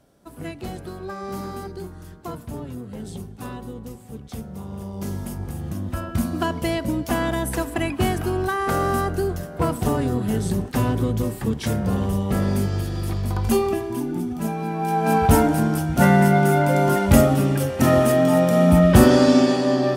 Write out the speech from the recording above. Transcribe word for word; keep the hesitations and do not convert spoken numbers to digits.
O freguês do lado, qual foi o resultado do futebol? Vá perguntar a seu freguês do lado, qual foi o resultado do futebol?